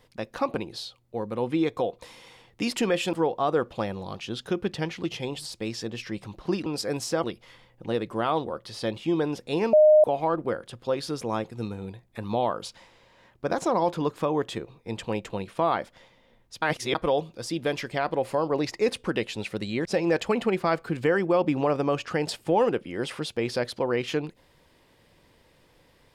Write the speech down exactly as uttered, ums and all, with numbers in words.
the company's orbital vehicle. These two missions or other planned launches could potentially change the space industry completely and settle and lay the groundwork to send humans and hardware to places like the Moon and Mars. But that's not all to look forward to in twenty twenty-five. Space Capital, a seed venture capital firm, released its predictions for the year, saying that twenty twenty-five could very well be one of the most transformative years for space exploration.